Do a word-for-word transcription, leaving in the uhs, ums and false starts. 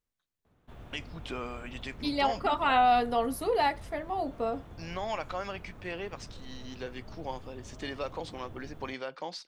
Écoute, euh, il était Il est content. encore euh, dans le zoo là actuellement ou pas? Non, on l'a quand même récupéré parce qu'il avait cours, hein. Enfin, c'était les vacances, on l'a un peu laissé pour les vacances.